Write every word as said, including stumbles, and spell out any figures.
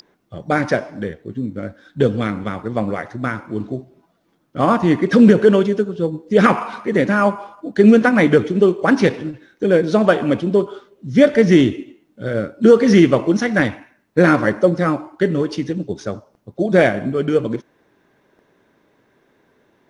ở ba trận để của chúng ta đường hoàng vào cái vòng loại thứ ba của World Cup. Đó thì cái thông điệp kết nối trí thức dùng thì học cái thể thao, cái nguyên tắc này được chúng tôi quán triệt. Tức là do vậy mà chúng tôi viết cái gì, đưa cái gì vào cuốn sách này là phải tuân theo kết nối tri thức với cuộc sống. Cụ thể chúng tôi đưa vào cái